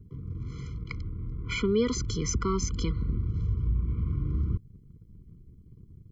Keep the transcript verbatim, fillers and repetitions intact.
Шумерские сказки.